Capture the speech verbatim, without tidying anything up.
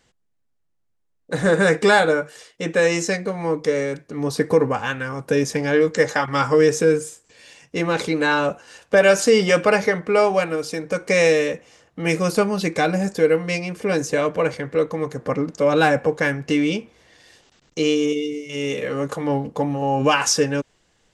Claro, y te dicen como que música urbana o te dicen algo que jamás hubieses imaginado. Pero sí, yo por ejemplo, bueno, siento que mis gustos musicales estuvieron bien influenciados, por ejemplo, como que por toda la época M T V y eh, como, como base, ¿no?